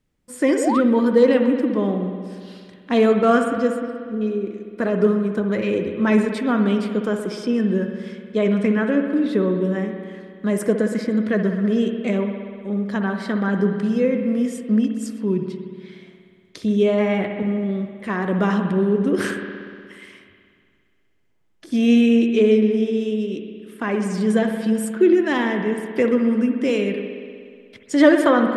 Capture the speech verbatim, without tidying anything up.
O senso de humor dele é muito bom. Aí eu gosto de assistir para dormir também ele. Mas ultimamente que eu tô assistindo, e aí não tem nada a ver com o jogo, né? Mas que eu tô assistindo para dormir é um, um canal chamado Beard Meets Meets Food, que é um cara barbudo que ele faz desafios culinários pelo mundo inteiro. Você já ouviu falar no